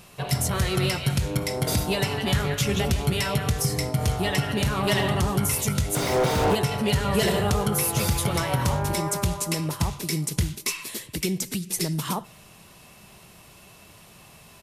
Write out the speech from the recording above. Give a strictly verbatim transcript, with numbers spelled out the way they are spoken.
Tie me up, you let me out, you let me out, you let me out, you let it on the street, you let me out, you let it on the street, when my heart begin to beat and then my heart begin to beat, begin to beat and then my heart